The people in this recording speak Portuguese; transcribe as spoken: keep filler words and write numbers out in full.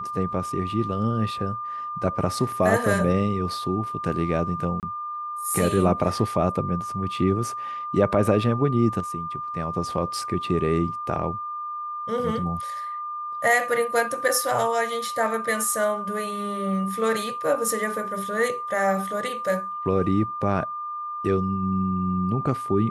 tem passeios de lancha, dá pra surfar Aham. também, eu surfo, tá ligado? Então quero ir lá Sim. pra surfar também dos motivos. E a paisagem é bonita, assim, tipo, tem altas fotos que eu tirei e tal. Muito Uhum. bom. É, por enquanto, pessoal, a gente estava pensando em Floripa. Você já foi para Flori para Floripa? Floripa, eu nunca fui.